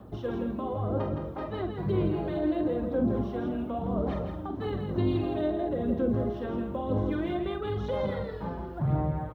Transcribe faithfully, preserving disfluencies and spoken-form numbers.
fifteen minute intermission, boss. A fifteen minute intermission, boss. You hear me wishing?